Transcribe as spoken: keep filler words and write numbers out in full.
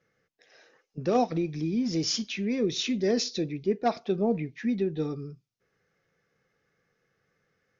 Dore-l'Église est située au sud-est du département du Puy-de-Dôme.